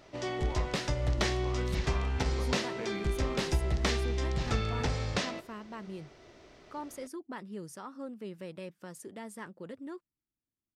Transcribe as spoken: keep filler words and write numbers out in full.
Khám phá ba miền. Com sẽ giúp bạn hiểu rõ hơn về vẻ đẹp và sự đa dạng của đất nước.